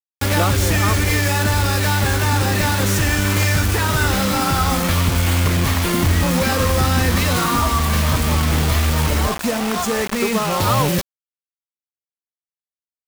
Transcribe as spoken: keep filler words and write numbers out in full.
Can you take me home?